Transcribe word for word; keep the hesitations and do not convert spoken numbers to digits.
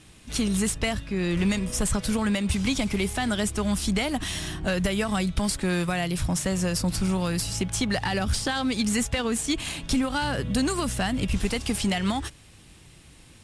Qu'ils espèrent que le même, ça sera toujours le même public, hein, que les fans resteront fidèles. Euh, D'ailleurs, hein, ils pensent que voilà, les Françaises sont toujours euh, susceptibles à leur charme. Ils espèrent aussi qu'il y aura de nouveaux fans et puis peut-être que finalement